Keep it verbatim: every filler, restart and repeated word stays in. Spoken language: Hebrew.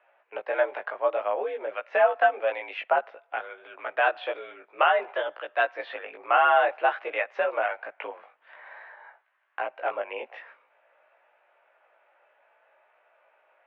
נותן להם את הכבוד הראוי, מבצע אותם, ואני נשפט על מדד של מה האינטרפרטציה שלי, מה הצלחתי לייצר מהכתוב. את אמנית?